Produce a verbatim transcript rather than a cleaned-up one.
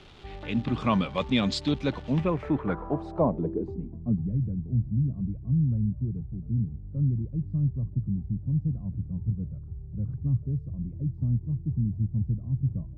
En programme wat nie aanstootlik, onwelvoeglik of skadelik is nie. As jy dink ons nie aan die aanlyn kode voldoen nie, kan jy die Uitsaai Klagtekommissie van Suid-Afrika verwittig. Rig klagtes aan die Uitsaai Klagtekommissie van Suid-Afrika.